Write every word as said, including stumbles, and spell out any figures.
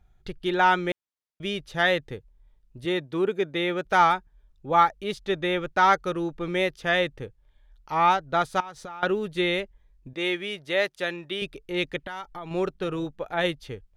आठ किलामे देवी छथि जे दुर्ग देवता वा इष्टदेवताक रूपमे छथि आ दसाशारु जे देवी जयचण्डीक एकटा अमूर्त रूप अछि।